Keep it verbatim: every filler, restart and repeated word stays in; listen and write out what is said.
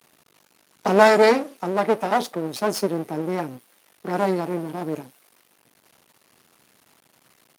Hala ere, aldaketa asko izan ziren taldean, garaiaren arabera.